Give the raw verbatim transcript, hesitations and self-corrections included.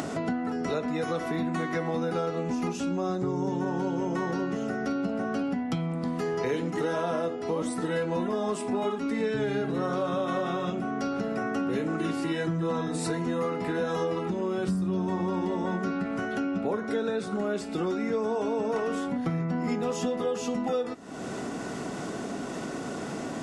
la tierra firme que modelaron sus manos. Entrad, postrémonos por tierra, bendiciendo al Señor Creador nuestro, porque Él es nuestro Dios y nosotros su pueblo.